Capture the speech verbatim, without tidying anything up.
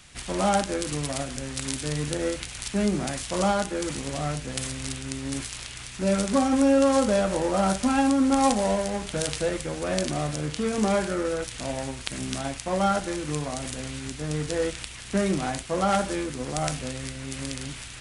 fla doodle a day, day, day, sing like fla doodle a day. There was one little devil a climbing the wall to take away Mother Shoe-murderer's all. Sing like fla doodle a day, day, day, sing like fla doodle a day.